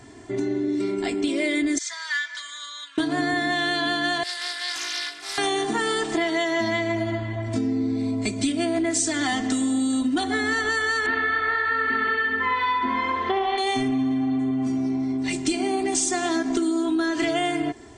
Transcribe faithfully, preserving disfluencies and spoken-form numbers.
Ahí tienes a tu madre, ahí tienes a tu madre, ahí tienes a tu madre.